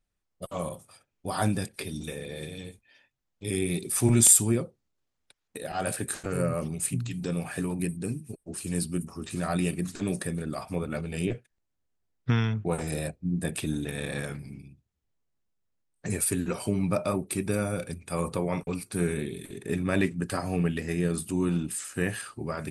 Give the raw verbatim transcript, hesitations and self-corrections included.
اه. وعندك ال- آه، فول الصويا، على فكرة مفيد جدا وحلو جدا، وفي نسبة بروتين عالية جدا وكامل الأحماض الأمينية. امم. وعندك ال في اللحوم بقى وكده، انت طبعا قلت الملك بتاعهم اللي هي صدور الفراخ، وبعد